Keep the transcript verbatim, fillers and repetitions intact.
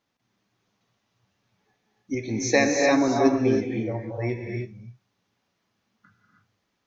You can send someone with me if you don't believe me.